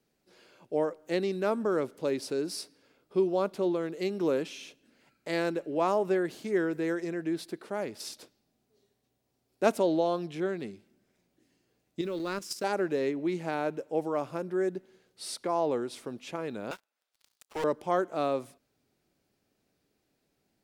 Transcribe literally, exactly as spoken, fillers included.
or any number of places, who want to learn English, and while they're here, they are introduced to Christ. That's a long journey. You know, last Saturday, we had over a hundred scholars from China who are a part of